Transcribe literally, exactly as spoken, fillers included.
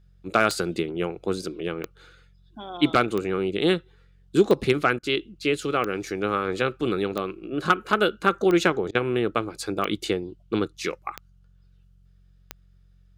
大家省点用，或是怎么样用。一般族群用一点，因为如果频繁接接触到人群的话，好像不能用到它它的它过滤效果，好像没有办法撑到一天那么久吧。